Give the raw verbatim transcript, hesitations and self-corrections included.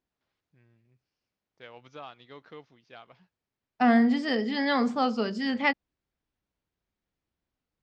嗯，对，我不知道，你给我科普一下吧。嗯，就是就是那种厕所，就是它